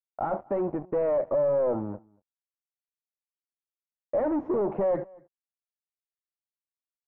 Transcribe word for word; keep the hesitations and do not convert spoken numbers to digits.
I think that that um every single character